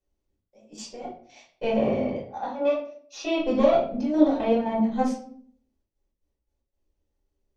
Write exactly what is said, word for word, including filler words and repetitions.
İşte, eee, hani, şey bile diyorlar yani has